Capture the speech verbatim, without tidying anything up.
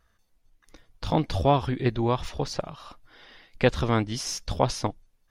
trente-trois rue Edouard Frossard, quatre-vingt-dix, trois cents